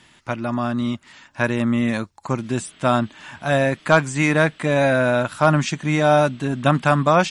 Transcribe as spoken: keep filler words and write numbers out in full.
پەرلەمانی هەرێمی کوردستان. کاک زیرەک، خانم شکریە دەمتان باش.